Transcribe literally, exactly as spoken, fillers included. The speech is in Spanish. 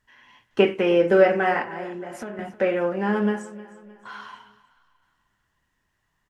que te duerma ahí la zona, pero nada más.